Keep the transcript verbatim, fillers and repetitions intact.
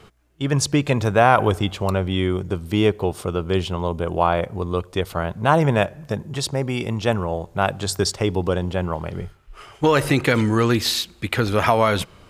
Even speaking to that with each one of you, the vehicle for the vision a little bit, why it would look different. Not even at, just maybe in general, not just this table, but in general maybe. Well, I think I'm really, because of how I was